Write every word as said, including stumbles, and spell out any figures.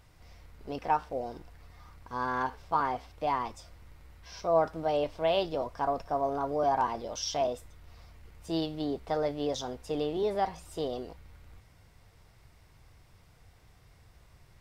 микрофон. пять, пять. Shortwave radio, коротковолновое радио. шесть. ти ви, television, телевизор. семь.